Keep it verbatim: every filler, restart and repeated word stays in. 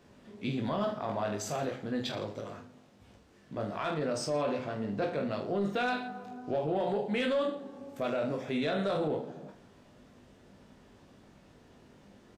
Iman, amali salih mencatatkan. Man amila salihan min dzakarin aw untha wa huwa mu'minun falanuhyiyannahu